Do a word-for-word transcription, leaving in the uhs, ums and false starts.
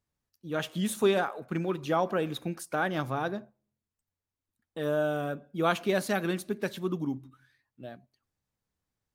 E eu acho que isso foi a, o primordial para eles conquistarem a vaga. É, e eu acho que essa é a grande expectativa do grupo, né?